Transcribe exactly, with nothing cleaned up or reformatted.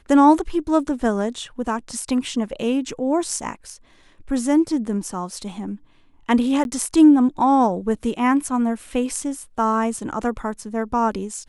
Then all the people of the village, without distinction of age or sex, presented themselves to him, and he had to sting them all with the ants on their faces, thighs, and other parts of their bodies.